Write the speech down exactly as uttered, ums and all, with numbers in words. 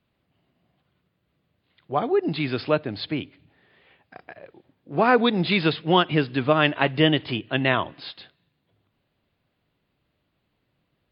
Why wouldn't Jesus let them speak? Why wouldn't Jesus want his divine identity announced?